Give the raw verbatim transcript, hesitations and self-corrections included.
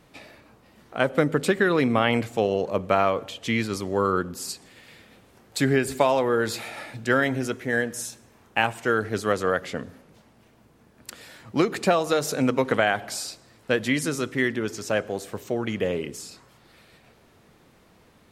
I've been particularly mindful about Jesus' words to his followers during his appearance after his resurrection. Luke tells us in the book of Acts that Jesus appeared to his disciples for forty days.